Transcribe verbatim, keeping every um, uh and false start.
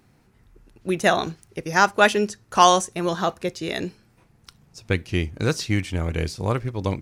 we tell them, if you have questions, call us and we'll help get you in. It's a big key. That's huge nowadays. A lot of people don't